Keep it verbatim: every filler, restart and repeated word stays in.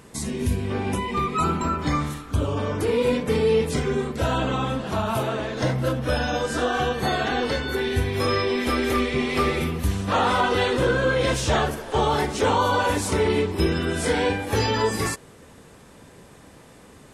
Glory be to God on high, let the bells of heaven ring. Hallelujah, shout for joy, sweet music fills the